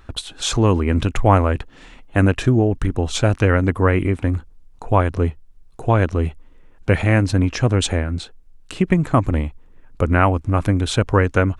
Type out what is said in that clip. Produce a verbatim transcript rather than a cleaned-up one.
slowly into twilight, and the two old people sat there in the gray evening, quietly, quietly, their hands in each other's hands, keeping company, but now with nothing to separate them